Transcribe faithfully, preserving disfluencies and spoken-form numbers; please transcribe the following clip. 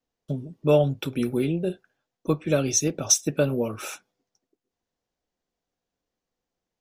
sont Born to be Wild, popularisé par Steppenwolf.